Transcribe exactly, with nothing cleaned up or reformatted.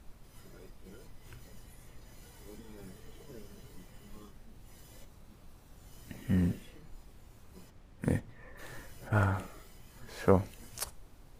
음. 네. 아, 그렇죠.